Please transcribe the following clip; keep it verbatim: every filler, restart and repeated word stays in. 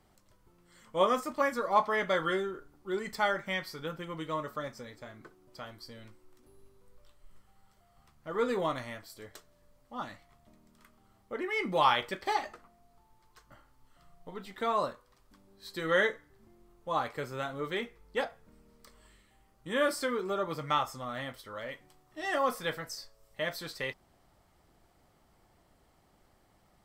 Well, unless the planes are operated by really, really tired hamsters, I don't think we'll be going to France anytime time soon. I really want a hamster. Why? What do you mean, why? To pet. What would you call it? Stuart? Why? Because of that movie? Yep. You know Stuart Little was a mouse and not a hamster, right? Yeah, what's the difference? Hamsters taste.